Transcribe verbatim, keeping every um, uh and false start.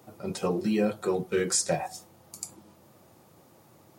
until Leah Goldberg's death.